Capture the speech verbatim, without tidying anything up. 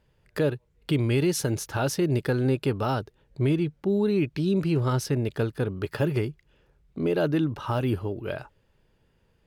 कर कि मेरे संस्था से निकलने के बाद मेरी पूरी टीम भी वहाँ से निकल कर बिखर गई, मेरा दिल भारी हो गया।